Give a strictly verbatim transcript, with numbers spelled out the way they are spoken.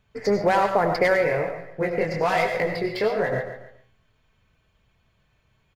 in Guelph, Ontario, with his wife and two children.